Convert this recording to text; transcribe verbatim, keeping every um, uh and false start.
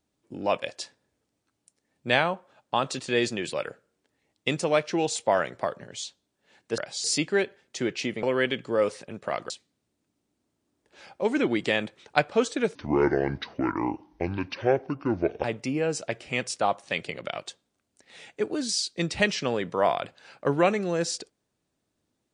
Love it. Now, on to today's newsletter. Intellectual Sparring Partners. The secret to achieving accelerated growth and progress. Over the weekend, I posted a thread on Twitter on the topic of ideas I can't stop thinking about. It was intentionally broad, a running list